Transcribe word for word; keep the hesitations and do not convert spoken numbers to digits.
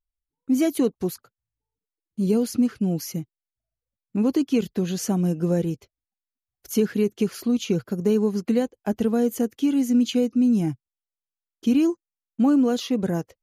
Взять отпуск. Я усмехнулся. Вот и Кир то же самое говорит. В тех редких случаях, когда его взгляд отрывается от Киры и замечает меня. Кирилл — мой младший брат.